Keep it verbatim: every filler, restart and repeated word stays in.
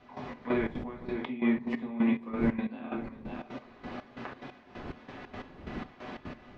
whether it's worth it to you to go any further than that.